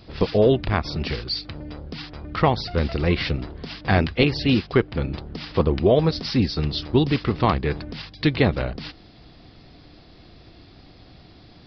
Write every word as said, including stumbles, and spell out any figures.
for all passengers, cross ventilation and A C equipment for the warmest seasons will be provided together.